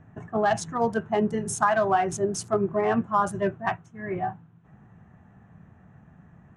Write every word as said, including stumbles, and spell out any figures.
with cholesterol-dependent cytolysins from gram-positive bacteria.